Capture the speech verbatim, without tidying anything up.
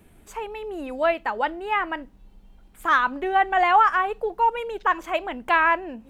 ใช่ไม่มีเว้ยแต่ว่าเนี่ยมันสามเดือนมาแล้วอะไอ้กูก็ไม่มีตังค์ใช้เหมือนกัน